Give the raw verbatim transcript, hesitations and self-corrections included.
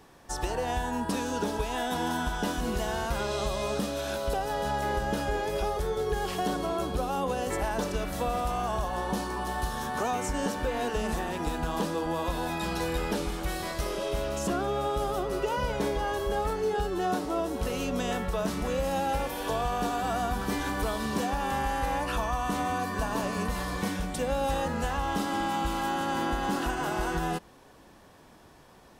Spit into the wind now. Back home the hammer always has to fall. Crosses barely hanging on the wall. Someday I know you'll never leave me, but we're far from that hard light tonight.